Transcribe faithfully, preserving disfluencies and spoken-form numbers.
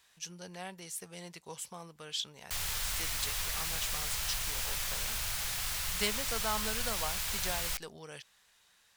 Ucunda neredeyse Venedik-Osmanlı barışını yani edecek bir anlaşmazlık çıkıyor ortaya. Devlet adamları da var, ticaretle uğraşıyor.